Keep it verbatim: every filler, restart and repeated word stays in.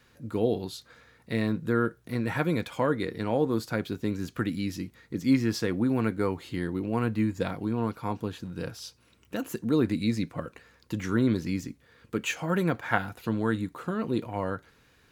goals. And they're and having a target and all those types of things is pretty easy. It's easy to say, we want to go here, we want to do that, we want to accomplish this. That's really the easy part. To dream is easy. But charting a path from where you currently are